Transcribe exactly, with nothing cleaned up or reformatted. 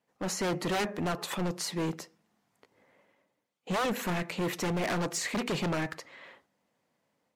was hij druipnat van het zweet. Heel vaak heeft hij mij aan het schrikken gemaakt,